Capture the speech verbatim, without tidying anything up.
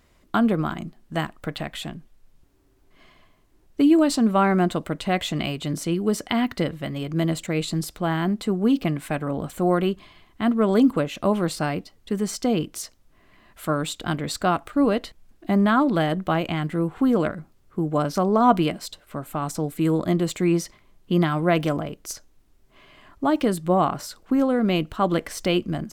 undermine that protection. The U S Environmental Protection Agency was active in the administration's plan to weaken federal authority and relinquish oversight to the states, first under Scott Pruitt, and now led by Andrew Wheeler, who was a lobbyist for fossil fuel industries he now regulates. Like his boss, Wheeler made public statements